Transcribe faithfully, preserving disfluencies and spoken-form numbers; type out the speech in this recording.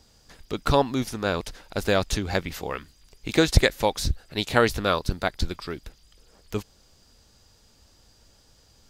but can't move them out as they are too heavy for him. He goes to get Fox and he carries them out and back to the group. The